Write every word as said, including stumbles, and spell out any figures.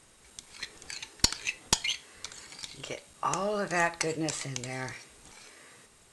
Get all of that goodness in there.